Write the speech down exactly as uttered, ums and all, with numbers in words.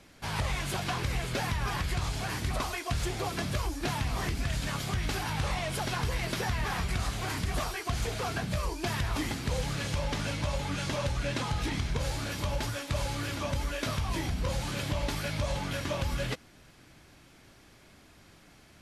Hands up, hands down. Back up, back up. Tell me what you gonna do now. Breathe in, now breathe out. Hands up, hands down. Back up, back up. Tell me what you gonna do now. Keep rolling, rolling, rolling, rolling. Keep rolling, rolling, rolling, rolling. Keep rolling, rolling, rolling, rolling.